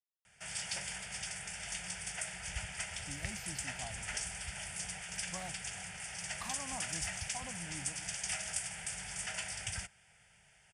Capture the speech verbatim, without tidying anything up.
the A C C title. But I don't know, there's part of me that